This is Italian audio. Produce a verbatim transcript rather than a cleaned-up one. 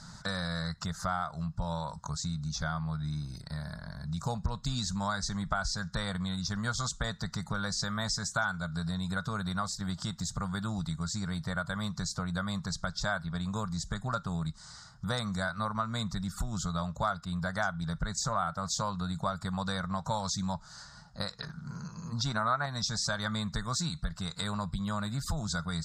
eh, che fa un po' così, diciamo, di, eh, di complottismo, eh, se mi passa il termine. Dice: il mio sospetto è che quell'esse emme esse standard denigratore dei nostri vecchietti sprovveduti, così reiteratamente e stolidamente spacciati per ingordi speculatori, venga normalmente diffuso da un qualche indagabile prezzolato al soldo di qualche moderno Cosimo. Eh, Gino, non è necessariamente così, perché è un'opinione diffusa questa.